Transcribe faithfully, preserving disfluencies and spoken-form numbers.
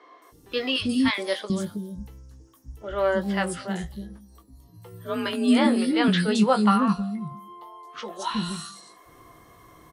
比例你看人家说多少？我说猜不出来。他说每年每辆车一万八。我说哇。